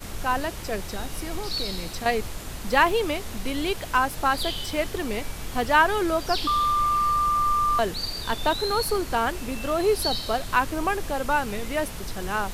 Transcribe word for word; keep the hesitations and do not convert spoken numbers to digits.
कालक चर्चा सेहो कयने छथि, जाहिमे दिल्लीक आसपासक क्षेत्रमे हजारों लोकक आ तखनो सुल्तान विद्रोहीसब पर आक्रमण करबामे व्यस्त छलाह।